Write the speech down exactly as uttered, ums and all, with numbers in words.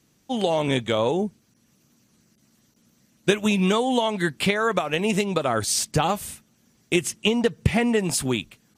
long ago that we no longer care about anything but our stuff. It's Independence Week.